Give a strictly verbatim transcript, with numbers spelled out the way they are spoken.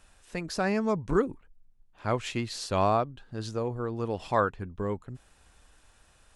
thinks I am a brute." How she sobbed, as though her little heart had broken.